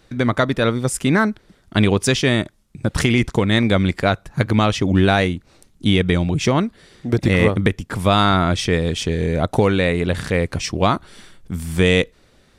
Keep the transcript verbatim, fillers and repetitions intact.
במכבי תל אביב עסקינן, אני רוצה שנתחיל להתכונן גם לקראת הגמר שאולי יהיה ביום ראשון. בתקווה. בתקווה ש, שהכל ילך כשורה.